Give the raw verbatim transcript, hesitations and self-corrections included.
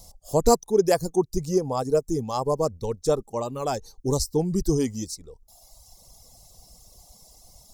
হঠাৎ করে দেখা করতে গিয়ে মাঝরাতে মা বাবার দরজার কড়া নাড়ায় ওরা স্তম্ভিত হয়ে গিয়েছিল।